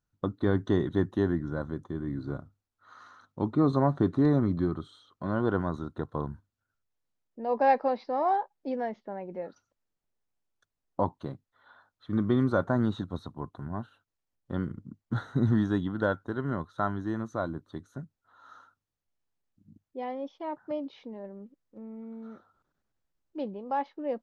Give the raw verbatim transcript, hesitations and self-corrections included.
Okey okey. Fethiye de güzel. Fethiye de güzel. Okey o zaman Fethiye'ye mi gidiyoruz? Ona göre mi hazırlık yapalım? Şimdi o kadar konuştum ama Yunanistan'a gidiyoruz. Okey. Şimdi benim zaten yeşil pasaportum var. Hem vize gibi dertlerim yok. Sen vizeyi nasıl halledeceksin? Yani şey yapmayı düşünüyorum. Hmm, bildiğim başvuru